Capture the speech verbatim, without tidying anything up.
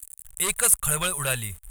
एकच खळबळ उडाली.